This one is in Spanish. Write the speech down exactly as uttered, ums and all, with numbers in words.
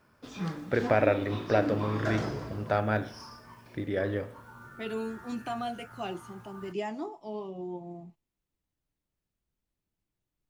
Prepararle un plato muy rico, un tamal, diría yo. Pero un, un tamal de cuál, ¿santanderiano o...?